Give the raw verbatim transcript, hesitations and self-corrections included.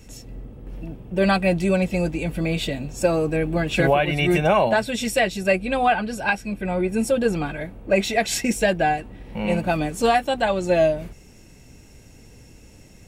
they're not going to do anything with the information. So they weren't sure. So why do you need rude. to know? That's what she said. She's like, you know what? I'm just asking for no reason, so it doesn't matter. Like, she actually said that mm. in the comments. So I thought that was a